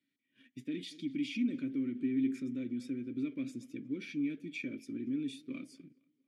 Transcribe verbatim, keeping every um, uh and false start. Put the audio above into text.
Исторические причины, которые привели к созданию Совета Безопасности, больше не отвечают современной ситуации.